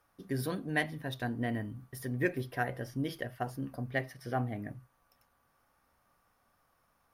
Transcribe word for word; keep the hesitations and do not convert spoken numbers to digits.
Gesunden Menschenverstand nennen, ist in Wirklichkeit das Nichterfassen komplexer Zusammenhänge.